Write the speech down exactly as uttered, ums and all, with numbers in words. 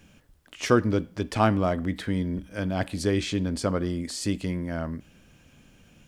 shorten the, the time lag between an accusation and somebody seeking um,